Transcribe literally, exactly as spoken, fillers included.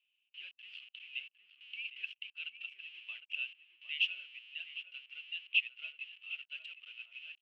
या त्रिसूत्रीने T F T करत असलेली वाटचाल देशाला विज्ञान व तंत्रज्ञान क्षेत्रातील भारताच्या प्रगतीला